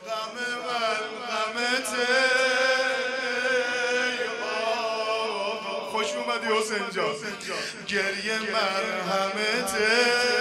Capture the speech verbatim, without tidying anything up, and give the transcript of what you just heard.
خوش اومدی حسین جان گریه مرحمته